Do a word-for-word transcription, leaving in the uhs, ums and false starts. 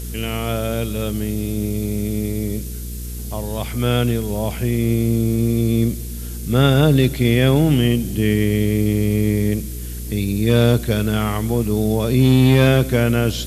العالمين الرحمن الرحيم مالك يوم الدين إياك نعبد وإياك نستعين